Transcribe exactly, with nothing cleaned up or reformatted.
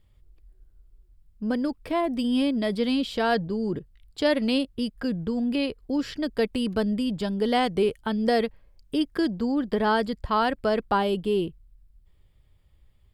मनुक्खै दियें नजरें शा दूर, झरने इक डूंह्गे उश्णकटिबंधी जंगलै दे अंदर इक दूरदराज थाह्‌र पर पाए गे।